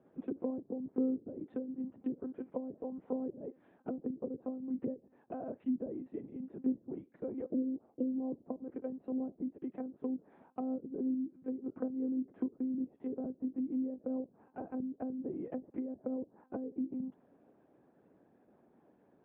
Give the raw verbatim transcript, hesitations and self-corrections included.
to fight on Thursday turns into different to fight on Friday. And I think by the time we get uh, a few days in, into this week, so yeah, all, all large public events are likely to be cancelled. Uh, the, the, the Premier League took the initiative, as did the E F L uh, and, and the S P F L uh, in